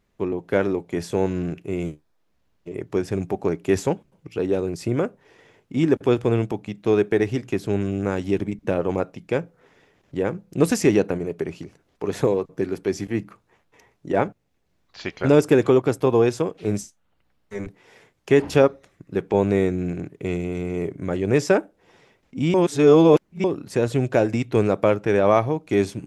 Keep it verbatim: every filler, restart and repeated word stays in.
colocar lo que son, eh, eh, puede ser un poco de queso rallado encima y le puedes poner un poquito de perejil, que es una hierbita aromática, ¿ya? No sé si allá también hay perejil, por eso te lo especifico, ¿ya? Sí, Una claro. vez que le colocas todo eso, en, en ketchup le ponen eh, mayonesa y o se, o- se hace un caldito en la parte de abajo que es